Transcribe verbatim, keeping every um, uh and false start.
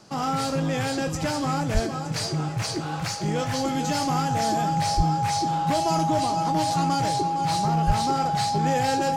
نهار ليلة كماله يضوي بجماله قمر قمر حمام قمر قمر قمر ليلة